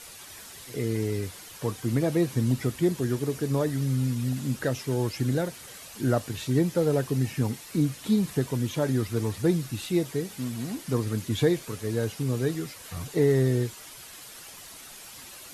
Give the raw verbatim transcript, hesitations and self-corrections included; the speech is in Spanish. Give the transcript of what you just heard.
eh, por primera vez en mucho tiempo, yo creo que no hay un, un caso similar, la presidenta de la comisión y quince comisarios de los veintisiete, uh-huh. de los veintiséis, porque ella es uno de ellos, uh-huh. eh,